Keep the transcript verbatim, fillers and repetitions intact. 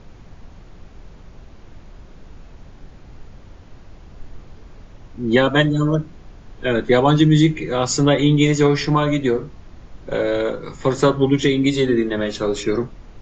Ya ben yanlış, evet, yabancı müzik aslında İngilizce hoşuma gidiyor. Ee, fırsat buldukça İngilizce de dinlemeye çalışıyorum.